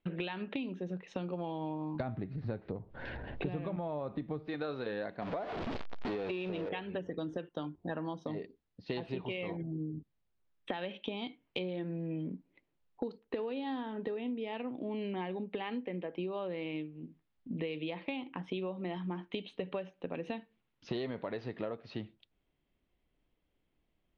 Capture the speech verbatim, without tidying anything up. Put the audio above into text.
Glampings, esos que son como... Campings, exacto. Que claro. Son como tipos tiendas de acampar. Y sí, este... me encanta ese concepto, hermoso. Eh, sí, Así sí, que, justo. ¿Sabes qué? Eh, just, te, voy a, te voy a enviar un, algún plan tentativo de, de viaje, así vos me das más tips después, ¿te parece? Sí, me parece, claro que sí.